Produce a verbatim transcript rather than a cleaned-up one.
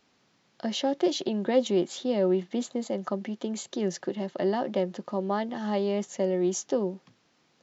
a shortage in graduates here with business and computing skills could have allowed them to command higher salaries too